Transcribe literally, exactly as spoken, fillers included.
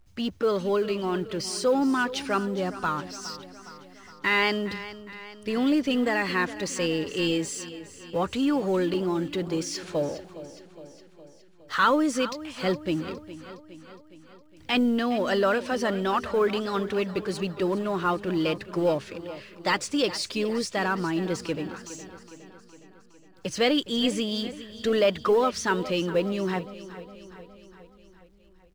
People holding on to so much from their past. And the only thing that I have to say is, what are you holding on to this for? How is it helping you? And no, a lot of us are not holding on to it because we don't know how to let go of it. That's the excuse that our mind is giving us. It's very easy to let go of something when you have